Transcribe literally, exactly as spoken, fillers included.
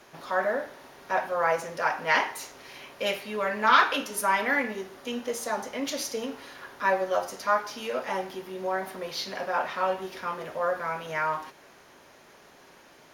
carter at verizon dot net. If you are not a designer and you think this sounds interesting, I would love to talk to you and give you more information about how to become an Origami Owl.